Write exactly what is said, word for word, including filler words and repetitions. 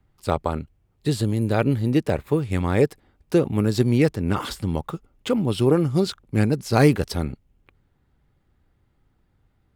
ژاپان زِ زمیندارن ہٕنٛد طرفہٕ حمایت تہٕ منظمیت نہٕ آسنہٕ مۄکھٕ چھےٚ موٚزوٗرن ہٕنٛز محنت ضایع گژھان۔